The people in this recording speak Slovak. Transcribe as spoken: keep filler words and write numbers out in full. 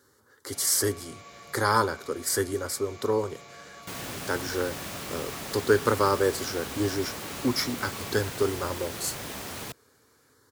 keď sedí, kráľa, ktorý sedí na svojom tróne. Takže e, toto je prvá vec, že Ježiš učí ako ten, ktorý má moc.